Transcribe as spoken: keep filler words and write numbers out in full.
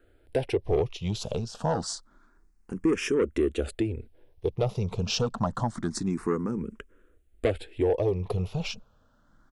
That report, you say, is false. And be assured, dear Justine, that nothing can shake my confidence in you for a moment, but your own confession.